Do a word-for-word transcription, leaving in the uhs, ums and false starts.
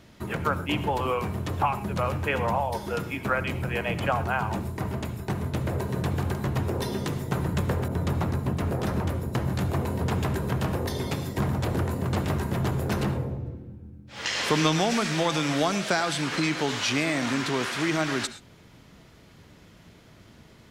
different people who have talked about Taylor Hall says he's ready for the N H L now. From the moment more than one thousand people jammed into a three hundred